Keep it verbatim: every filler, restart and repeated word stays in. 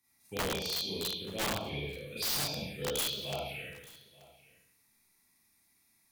was, was provided a second burst of laughter.